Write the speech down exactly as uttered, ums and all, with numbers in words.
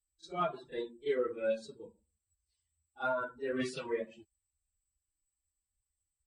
described as being irreversible. Um, there is some reaction.